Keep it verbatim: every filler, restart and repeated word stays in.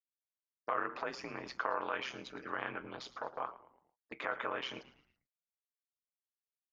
By replacing these correlations with randomness proper, the calculations